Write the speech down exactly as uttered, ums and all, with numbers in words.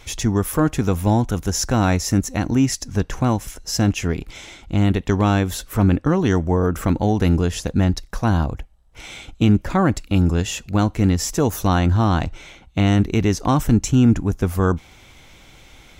to refer to the vault of the sky since at least the twelfth century, and it derives from an earlier word from Old English that meant cloud. In current English, welkin is still flying high, and it is often teamed with the verb